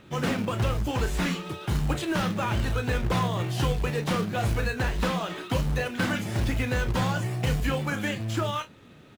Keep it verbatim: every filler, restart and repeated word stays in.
On him, but don't fall asleep. What you know about living them barns? Sean with a joker, spinning that yarn. Got them lyrics, kicking them bars. If you're with it, chant.